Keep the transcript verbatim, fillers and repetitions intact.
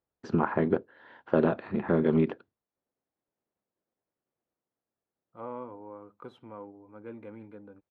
تسمع حاجة، فلأ يعني حاجة جميلة. اه، هو قسم أو مجال جميل جدا.